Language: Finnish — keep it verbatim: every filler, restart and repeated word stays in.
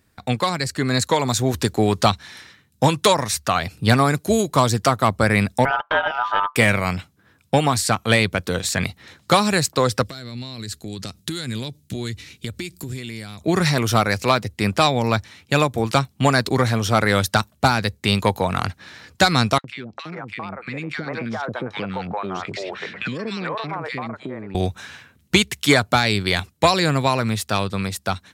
On kahdeskymmeneskolmas huhtikuuta, on torstai ja noin kuukausi takaperin on kerran omassa leipätyössäni. kahdestoista päivä maaliskuuta työni loppui ja pikkuhiljaa urheilusarjat laitettiin tauolle ja lopulta monet urheilusarjoista päätettiin kokonaan. Tämän takia meni käytännössä kokonaan uusiksi. Normaali arkeen kuuluu pitkiä päiviä, paljon valmistautumista,